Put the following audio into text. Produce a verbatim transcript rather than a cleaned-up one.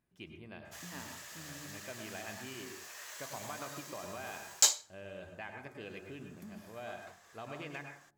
กลิ่นที่ไหนแล้วก็มีหลายอันที่เจ้าของบ้านต้องคิดก่อนว่าเออดังจะเกิดอะไรขึ้นนะครับเพราะว่าเราไม่ใช่นัก